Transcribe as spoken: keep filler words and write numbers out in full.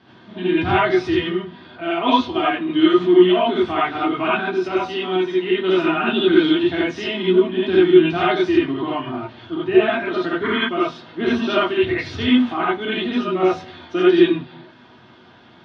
in den Tagesthemen äh, ausbreiten dürfen, wo ich auch gefragt habe, wann hat es das jemals gegeben, dass eine andere Persönlichkeit zehn Minuten Interview in den Tagesthemen bekommen hat. Und der hat etwas verkündet, was wissenschaftlich extrem fragwürdig ist und was seit den